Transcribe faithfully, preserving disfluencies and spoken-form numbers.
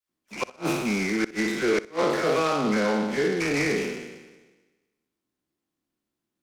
Ni wedi sefyll cyfan mewn pen i.